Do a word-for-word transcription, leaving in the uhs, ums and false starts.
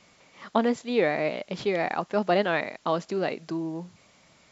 honestly right actually right I'll fail but then right I will still like do